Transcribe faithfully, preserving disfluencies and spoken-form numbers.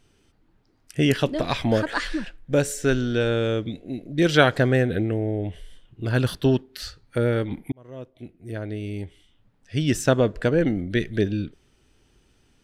هي خط احمر خط احمر بس بيرجع كمان انه هالخطوط مرات يعني هي السبب كمان بال